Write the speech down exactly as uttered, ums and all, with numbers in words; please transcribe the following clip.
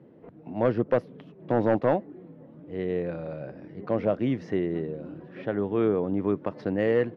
Moi, je passe de temps en temps. Et, euh, et quand j'arrive, c'est chaleureux au niveau personnel.